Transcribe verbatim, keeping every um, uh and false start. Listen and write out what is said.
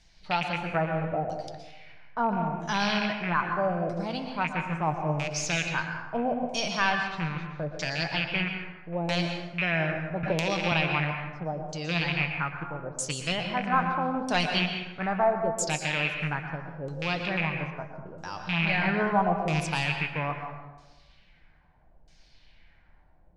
process of writing the book? Oh man. Um, yeah, the writing process is also so tough. It, it has changed for sure. I think what the the goal of what I wanted to like do and I hope how people receive it has not changed. So I think whenever I would get stuck, I'd always come back to like, okay, what do I want this book to be about? And yeah. I really wanted to inspire people